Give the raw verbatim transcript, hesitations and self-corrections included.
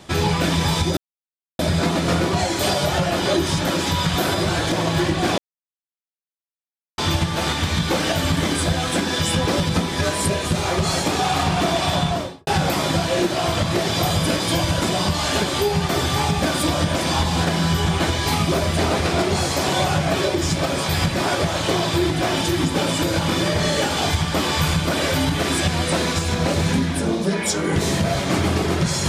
Victory.